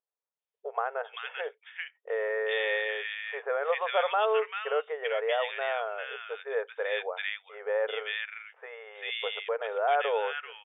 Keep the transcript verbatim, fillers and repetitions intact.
humanas. eh, si se ven los dos armados, creo que llegaría a una especie de tregua y ver si pues se pueden ayudar o